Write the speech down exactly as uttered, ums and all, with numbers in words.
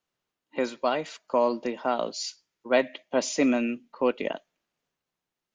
His wife called the house Red Persimmon Courtyard.